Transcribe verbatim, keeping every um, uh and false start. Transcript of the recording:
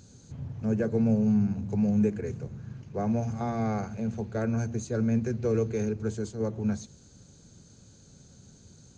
no ya como un, como un decreto. Vamos a enfocarnos especialmente en todo lo que es el proceso de vacunación.